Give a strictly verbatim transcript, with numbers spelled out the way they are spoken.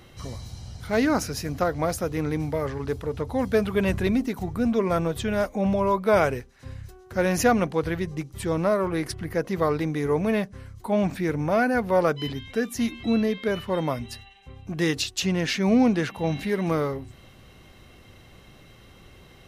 haioasă sintagma asta din limbajul de protocol, pentru că ne trimite cu gândul la noțiunea omologare, care înseamnă, potrivit dicționarului explicativ al limbii române, confirmarea valabilității unei performanțe. Deci, cine și unde își confirmă